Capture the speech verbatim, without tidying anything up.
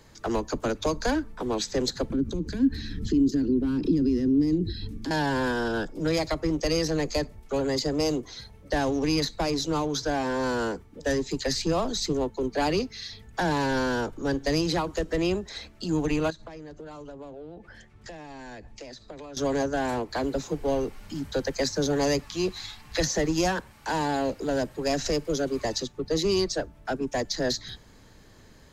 amb el que pertoca, amb els temps que pertoca, fins a arribar, i evidentment eh, no hi ha cap interès en aquest planejament d'obrir espais nous d'edificació, sinó al contrari, eh, mantenir ja el que tenim i obrir l'espai natural de Begur, que, que és per la zona del camp de futbol i tota aquesta zona d'aquí, que seria eh, la de poder fer doncs, habitatges protegits, habitatges